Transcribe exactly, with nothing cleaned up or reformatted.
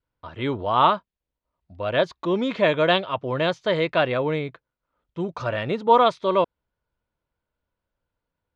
आरे व्वा! बऱ्याच कमी खेळगड्यांक आपोवणें आसता हे कार्यावळीक. तूं खऱ्यांनीच बरो आसतलो!